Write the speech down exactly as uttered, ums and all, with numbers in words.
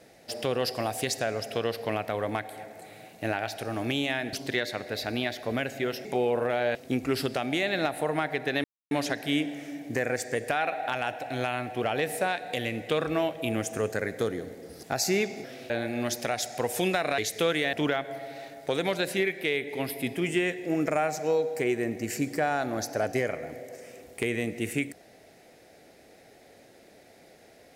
toros, con la fiesta de los toros, con la tauromaquia. En la gastronomía, industrias, artesanías, comercios, por eh, incluso también en la forma que tenemos aquí de respetar a la, la naturaleza, el entorno y nuestro territorio. Así, en nuestras profundas raíces de historia y cultura, podemos decir que constituye un rasgo que identifica nuestra tierra, que identifica